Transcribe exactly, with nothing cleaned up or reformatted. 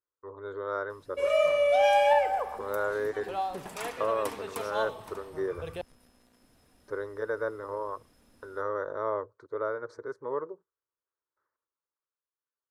Mukhlis Munarim sana. Munari. اه في المناقات ترنجيلة. ترنجيلة ده اللي هو اللي هو اه كنت بتقول عليه نفس الاسم برضه.